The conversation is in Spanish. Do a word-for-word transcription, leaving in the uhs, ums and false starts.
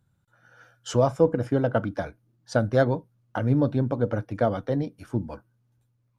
Suazo creció en la capital, Santiago, al mismo tiempo que practicaba tenis y fútbol.